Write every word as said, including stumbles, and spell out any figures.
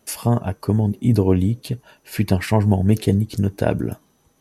Le frein à commande hydraulique fut un changement mécanique notable.